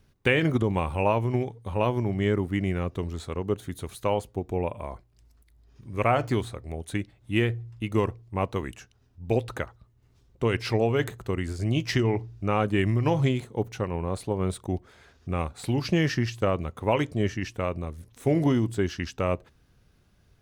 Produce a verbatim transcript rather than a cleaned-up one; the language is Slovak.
ten, kto má hlavnú, hlavnú mieru viny na tom, že sa Robert Fico vstal z popola a vrátil sa k moci, je Igor Matovič. Bodka. To je človek, ktorý zničil nádej mnohých občanov na Slovensku na slušnejší štát, na kvalitnejší štát, na fungujúcejší štát.